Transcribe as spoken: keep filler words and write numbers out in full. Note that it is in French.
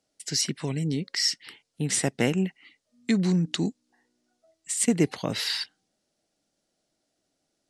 aussi pour Linux. Il s'appelle Ubuntu C D Prof.